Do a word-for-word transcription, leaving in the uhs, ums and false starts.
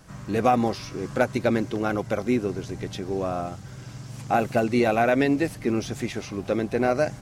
Levamos eh, prácticamente un ano perdido desde que chegou a, a alcaldía Lara Méndez, que non se fixo absolutamente nada.